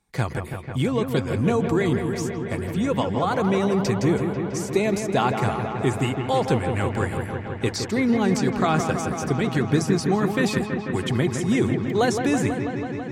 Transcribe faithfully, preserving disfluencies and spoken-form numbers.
Company. You look for the no-brainers, and if you have a lot of mailing to do, Stamps dot com is the ultimate no-brainer. It streamlines your processes to make your business more efficient, which makes you less busy.